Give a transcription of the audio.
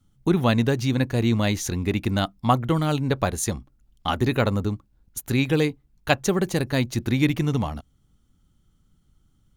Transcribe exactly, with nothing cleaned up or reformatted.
ഒരു വനിതാ ജീവനക്കാരിയുമായി ശൃംഗരിക്കുന്ന മക്ഡൊണാൾഡിന്റെ പരസ്യം അതിരുകടന്നതും സ്ത്രീകളെ കച്ചവടച്ചരക്കായി ചിത്രീകരിക്കുന്നതുമാണ്.